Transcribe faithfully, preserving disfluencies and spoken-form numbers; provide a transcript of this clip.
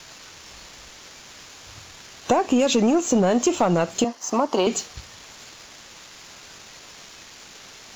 Так я женился на антифанатке. Смотреть.